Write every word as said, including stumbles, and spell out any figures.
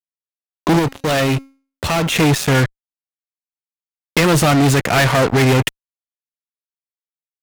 Google Play, Podchaser, Amazon Music, iHeartRadio,